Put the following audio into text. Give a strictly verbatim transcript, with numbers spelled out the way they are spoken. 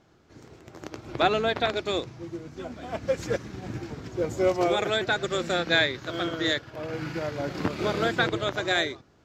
Balla looy tàggatoo. Umar looy tàggatoo sa gaay sa fan bi yeeg. Umar looy tàggatoo sa gaay